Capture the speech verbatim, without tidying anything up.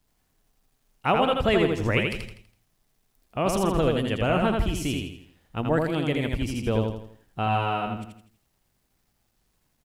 I want to play with Drake. I also want to play with Ninja, but I don't have a P C. I'm working on getting a P C build. Um,